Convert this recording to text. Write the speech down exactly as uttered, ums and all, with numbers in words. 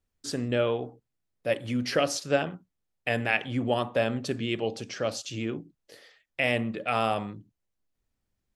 person know that you trust them and that you want them to be able to trust you. And um,